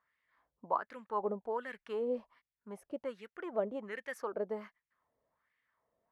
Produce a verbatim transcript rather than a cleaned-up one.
Bathroom போகணும் போல இருக்கே. மிஸ்கிட்ட எப்படி வண்டியை நிறுத்த சொல்றது?